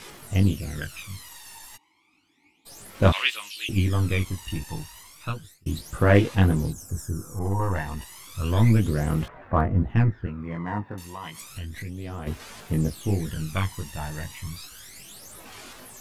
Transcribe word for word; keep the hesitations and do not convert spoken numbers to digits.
any direction. The horizontally elongated pupil helps these prey animals to see all around along the ground by enhancing the amount of light entering the eye in the forward and backward directions.